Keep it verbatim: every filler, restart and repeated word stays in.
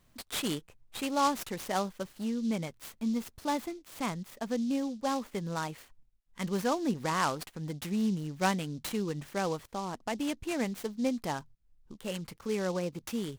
cheek, she lost herself a few minutes in this pleasant sense of a new wealth in life, and was only roused from the dreamy running to and fro of thought by the appearance of Minta, who came to clear away the tea.